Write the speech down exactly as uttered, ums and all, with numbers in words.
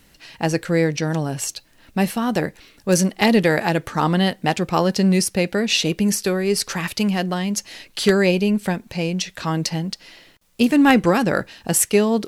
As a career journalist, my father was an editor at a prominent metropolitan newspaper, shaping stories, crafting headlines, curating front-page content. Even my brother, a skilled